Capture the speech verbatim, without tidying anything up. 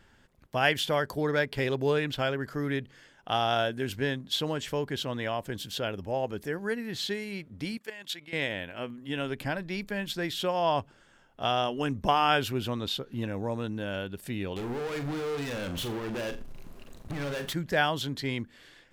Five-star quarterback Caleb Williams, highly recruited. Uh, there's been so much focus on the offensive side of the ball, but they're ready to see defense again. Um, you know, the kind of defense they saw uh, when Boz was on the, you know, roaming uh, the field. Roy Williams, or that, you know, that two thousand team.